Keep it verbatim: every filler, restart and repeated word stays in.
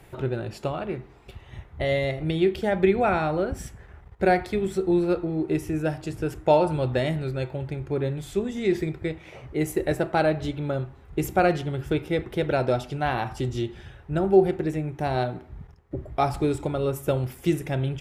pra ver na história, é, meio que abriu alas para que os, os, o, esses artistas pós-modernos, né, contemporâneos surgissem, porque esse, essa paradigma, esse paradigma que foi quebrado, eu acho que na arte, de não vou representar as coisas como elas são fisicamente